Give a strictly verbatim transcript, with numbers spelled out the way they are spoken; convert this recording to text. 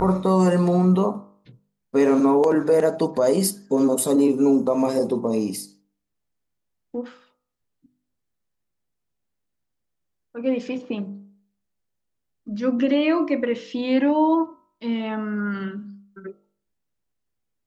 por todo el mundo, pero no volver a tu país o no salir nunca más de tu país. Uf, oh, qué difícil. Yo creo que prefiero em,